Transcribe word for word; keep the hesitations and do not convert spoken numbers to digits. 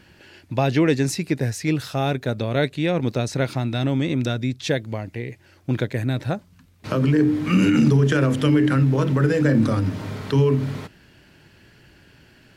Bajaur agency की तहसील खार का दौरा किया और मुतासरा ख़ानदानों में इमदादी चेक बांटे। उनका कहना था, अगले दो चार हफ्तों में ठंड बहुत बढ़ने का इम्कान। तो